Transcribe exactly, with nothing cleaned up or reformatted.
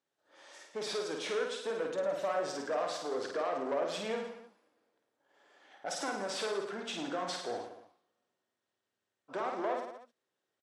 He says the church then identifies the gospel as God loves you. That's not necessarily preaching the gospel. God loves you.